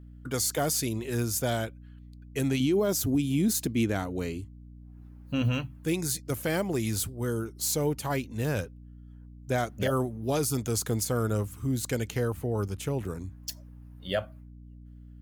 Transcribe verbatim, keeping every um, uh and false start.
discussing is that in the U S we used to be that way. Mm-hmm. Things, the families were so tight knit that yep. there wasn't this concern of who's going to care for the children. Yep.